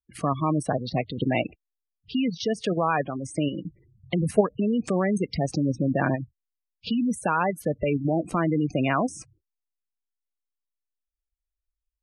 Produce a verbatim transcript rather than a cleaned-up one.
for a homicide detective to make. He has just arrived on the scene, and before any forensic testing has been done, he decides that they won't find anything else.